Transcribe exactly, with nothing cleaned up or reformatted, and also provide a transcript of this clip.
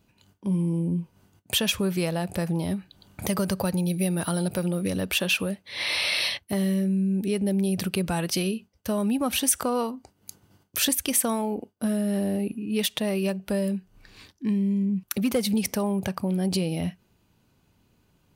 mm, przeszły wiele pewnie. Tego dokładnie nie wiemy, ale na pewno wiele przeszły. Um, jedne mniej, drugie bardziej. To mimo wszystko wszystkie są y, jeszcze jakby y, widać w nich tą taką nadzieję.